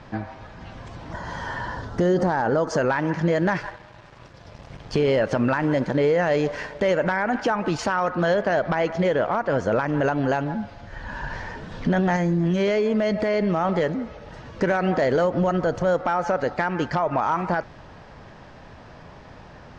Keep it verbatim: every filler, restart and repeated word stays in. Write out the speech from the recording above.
cứ thả lột sở lanh khá niên á chìa sầm lanh nên khá niên hay tê và đá nó trong vì sao mới thở bay khá niên rồi ót rồi sở lanh mà lần lần nâng này nghe ý men tên mà ông thiện cái răn để lột muôn tờ thơ bao sao để cam bị khâu mà ông thật